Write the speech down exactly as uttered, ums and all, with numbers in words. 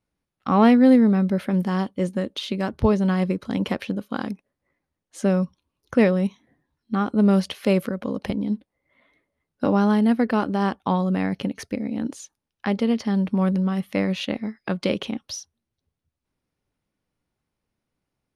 All I really remember from that is that she got poison ivy playing capture the flag. So, clearly, not the most favorable opinion. But while I never got that all-American experience, I did attend more than my fair share of day camps.